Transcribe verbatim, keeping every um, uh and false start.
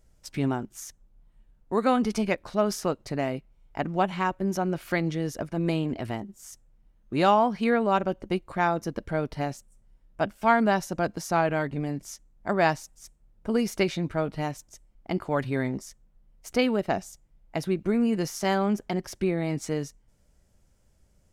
few months. We're going to take a close look today at what happens on the fringes of the main events. We all hear a lot about the big crowds at the protests, but far less about the side arguments, arrests, police station protests, and court hearings. Stay with us as we bring you the sounds and experiences